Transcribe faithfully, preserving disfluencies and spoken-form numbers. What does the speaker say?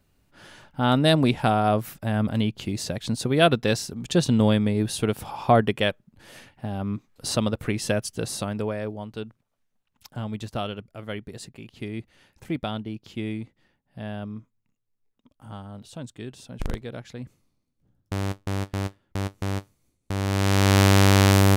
And then we have um, an E Q section. So we added this. It was just annoying me. It was sort of hard to get um, some of the presets to sound the way I wanted. And we just added a, a very basic E Q, three band E Q. Um, and it sounds good. Sounds very good, actually.